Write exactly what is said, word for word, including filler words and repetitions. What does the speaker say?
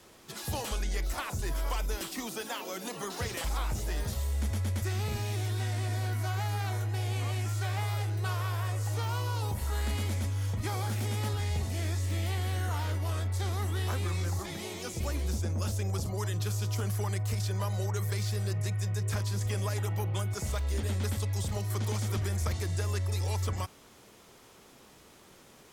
Formerly accosted by the accuser, now a liberated hostage. Deliver me, set my soul free. Your healing is here, I want to receive. I remember being a slave to sin. Lusting was more than just a trend, fornication. My motivation, addicted to touching skin, light up a blunt to suck it in. Mystical smoke for thoughts to bend, psychedelically alter my